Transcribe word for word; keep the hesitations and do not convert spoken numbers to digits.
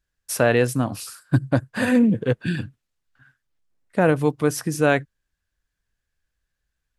Sérias não. Cara, eu vou pesquisar.